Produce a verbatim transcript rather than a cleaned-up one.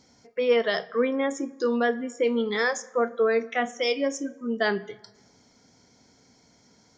Piedra, ruinas y tumbas diseminadas por todo el caserío circundante.